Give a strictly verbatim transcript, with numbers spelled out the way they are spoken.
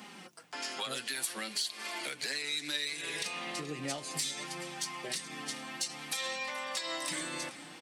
What a difference a day made. Willie Nelson. Okay.